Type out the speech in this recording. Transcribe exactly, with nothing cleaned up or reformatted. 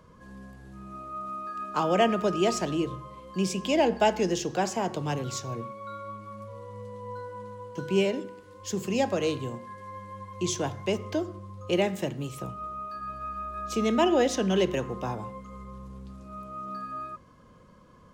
Ahora no podía salir, ni siquiera al patio de su casa a tomar el sol. Su piel sufría por ello y su aspecto era enfermizo. Sin embargo, eso no le preocupaba.